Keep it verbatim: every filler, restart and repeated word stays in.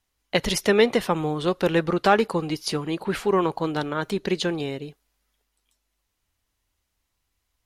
È tristemente famoso per le brutali condizioni cui furono condannati i prigionieri.